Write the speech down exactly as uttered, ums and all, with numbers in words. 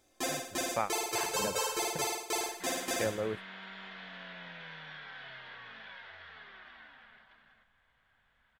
صح يلا قول.